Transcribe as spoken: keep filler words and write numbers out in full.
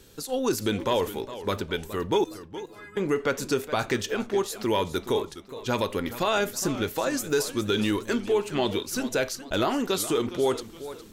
has always been powerful, but a bit verbose, repetitive package imports throughout the code. Java twenty-five simplifies this with the new import module syntax, allowing us to import